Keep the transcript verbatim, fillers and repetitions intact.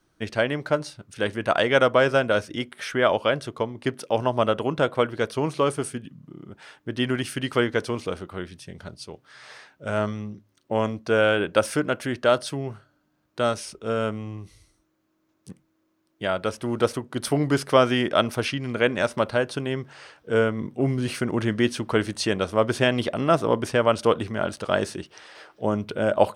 nicht teilnehmen kannst. Vielleicht wird der Eiger dabei sein, da ist eh schwer auch reinzukommen. Gibt es auch nochmal darunter Qualifikationsläufe, für die, mit denen du dich für die Qualifikationsläufe qualifizieren kannst. So. Ähm, und äh, das führt natürlich dazu, dass, ähm, ja, dass, du, dass du gezwungen bist, quasi an verschiedenen Rennen erstmal teilzunehmen, ähm, um sich für ein O T M B zu qualifizieren. Das war bisher nicht anders, aber bisher waren es deutlich mehr als dreißig. Und äh, auch